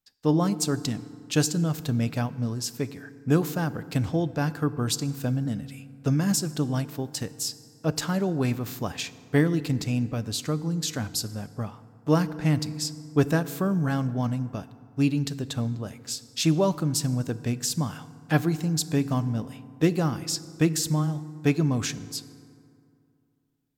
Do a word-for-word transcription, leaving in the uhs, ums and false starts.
The lights are dim, just enough to make out Millie's figure. No fabric can hold back her bursting femininity. The massive, delightful tits, a tidal wave of flesh, barely contained by the struggling straps of that bra. Black panties, with that firm, round, wanting butt, leading to the toned legs. She welcomes him with a big smile. Everything's big on Millie. Big eyes, big smile, big emotions.